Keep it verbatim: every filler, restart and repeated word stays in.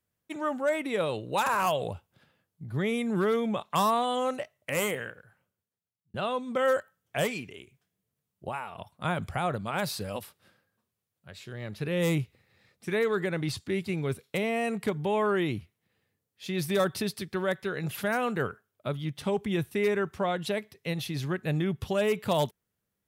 Green Room Radio. Wow. Green Room on air. Number eighty. Wow. I am proud of myself. I sure am. Today, today we're going to be speaking with Ann Kabori. She is the artistic director and founder of Utopia Theater Project, and she's written a new play called